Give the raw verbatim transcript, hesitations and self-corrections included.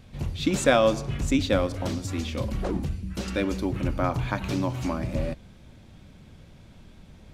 She sells seashells on the seashore. They were talking about hacking off my hair.